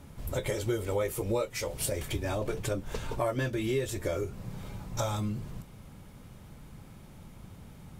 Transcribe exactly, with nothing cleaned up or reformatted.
Okay, it's moving away from workshop safety now, but um, I remember years ago, um,